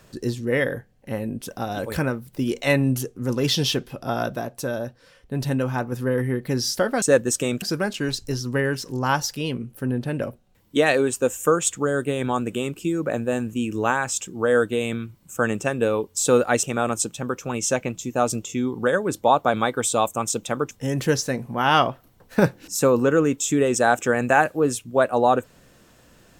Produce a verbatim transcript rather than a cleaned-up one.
is rare, and uh, oh, yeah. kind of the end relationship uh, that uh, Nintendo had with Rare here, because Star Fox said this game Adventures is Rare's last game for Nintendo. Yeah, it was the first Rare game on the GameCube, and then the last Rare game for Nintendo. So I came out on September twenty-second, two thousand two. Rare was bought by Microsoft on September twentieth. Interesting. Wow. So literally two days after, and that was what a lot of